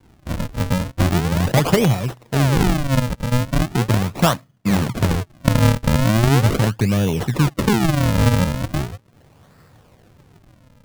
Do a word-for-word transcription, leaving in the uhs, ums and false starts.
Like he has. He's been a chump. Sanctimonious.